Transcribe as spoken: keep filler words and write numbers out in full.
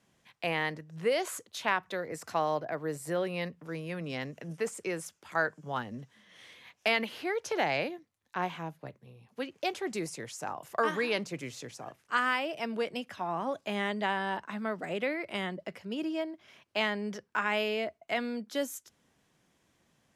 And this chapter is called A Resilient Reunion. And this is part one. And here today, I have Whitney. Introduce yourself or uh, reintroduce yourself. I am Whitney Call, and uh, I'm a writer and a comedian. And I am just